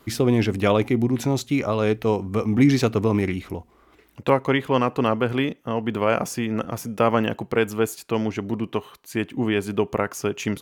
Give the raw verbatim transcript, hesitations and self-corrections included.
vyslovene, že v ďalekej budúcnosti, ale je to, blíži sa to veľmi rýchlo. To, ako rýchlo na to nabehli, obidvaja asi, asi dáva nejakú predzvesť tomu, že budú to chcieť uviezť do praxe čím